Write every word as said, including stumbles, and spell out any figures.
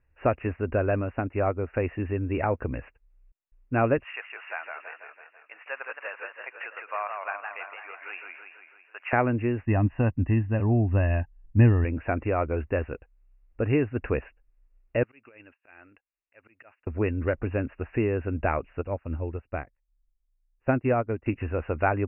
Such is the dilemma Santiago faces in The Alchemist. Now let's shift your sound a bit. Instead of a desert, picture the vast landscape of your dreams. The challenges, the uncertainties, they're all there, mirroring Santiago's desert. But here's the twist. Every grain of sand, every gust of wind represents the fears and doubts that often hold us back. Santiago teaches us a valuable